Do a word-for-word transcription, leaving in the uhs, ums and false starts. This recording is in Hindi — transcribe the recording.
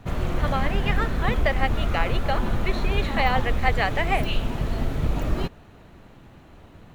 हमारे यहाँ हर तरह की गाड़ी का विशेष ख्याल रखा जाता है।